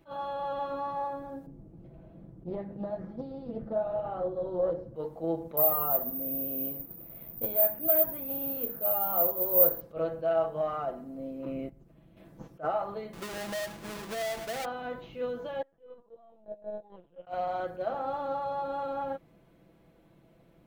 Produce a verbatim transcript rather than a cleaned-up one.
Як нас їхалось по купальні, як нас їхалось продавальниць, стали думати задачу за цього мужа.